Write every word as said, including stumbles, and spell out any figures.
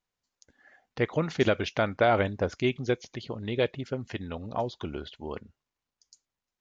Der Grundfehler bestand darin, dass gegensätzliche und negative Empfindungen ausgelöst wurden.